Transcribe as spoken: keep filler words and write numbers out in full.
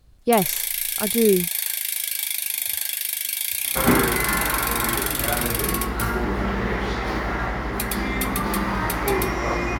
Yes, I do.